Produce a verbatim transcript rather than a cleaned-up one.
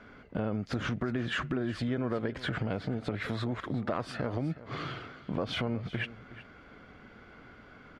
ähm, zu schubladisieren oder wegzuschmeißen. Jetzt habe ich versucht, um das herum, was schon